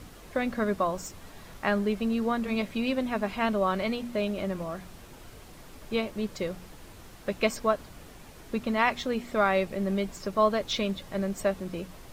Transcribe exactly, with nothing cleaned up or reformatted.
throwing curveballs, and leaving you wondering if you even have a handle on anything anymore. Yeah, me too. But guess what? We can actually thrive in the midst of all that change and uncertainty,